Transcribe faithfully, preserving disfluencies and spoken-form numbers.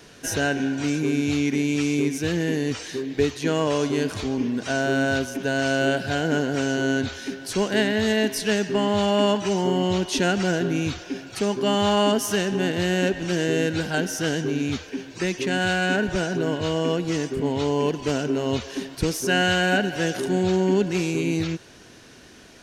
سل میریزه به جای خون از دهن، تو عطر باغ و چمنی، تو قاسم ابن الحسنی، به کربلای پر بلا تو سرو خونین.